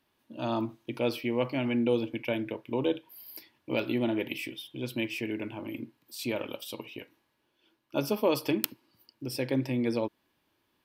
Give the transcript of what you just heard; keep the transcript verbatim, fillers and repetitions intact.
um, because if you're working on Windows and if you're trying to upload it, well, you're going to get issues. Just make sure you don't have any C R L Fs over here. That's the first thing. The second thing is all